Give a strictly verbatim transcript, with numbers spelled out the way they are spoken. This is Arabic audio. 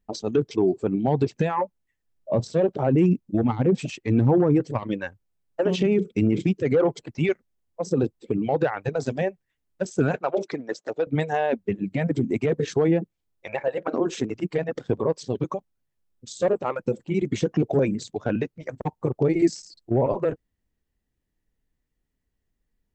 حصلت له في الماضي بتاعه اثرت عليه وما عرفش ان هو يطلع منها. انا مم. شايف ان في تجارب كتير حصلت في الماضي عندنا زمان، بس ان احنا ممكن نستفاد منها بالجانب الايجابي شويه، ان احنا ليه ما نقولش ان دي كانت خبرات سابقه اثرت على تفكيري بشكل كويس وخلتني افكر كويس واقدر